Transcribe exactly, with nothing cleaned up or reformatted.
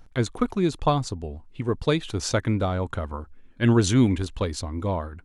As quickly as possible, he replaced the second dial cover and resumed his place on guard.